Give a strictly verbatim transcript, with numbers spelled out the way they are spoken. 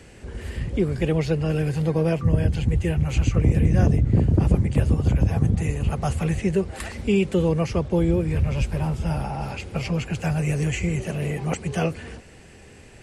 E o que queremos dentro da delegación do Goberno é transmitir a nosa solidaridade á familia do desgraciadamente rapaz falecido e todo o noso apoio e a nosa esperanza ás persoas que están a día de hoxe no hospital.